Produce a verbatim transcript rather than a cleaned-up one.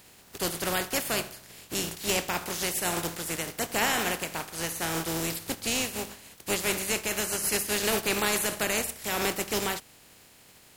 todo o trabalho que é feito, e que é para a projeção do Presidente da Câmara, que é para a projeção do Executivo, depois vem dizer que é das associações, não, quem mais aparece, que realmente aquilo mais